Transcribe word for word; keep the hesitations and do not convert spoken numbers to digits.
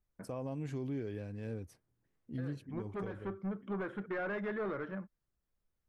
sağlanmış oluyor yani, evet. İlginç Evet, bir mutlu nokta o da. mesut, mutlu mesut bir araya geliyorlar hocam.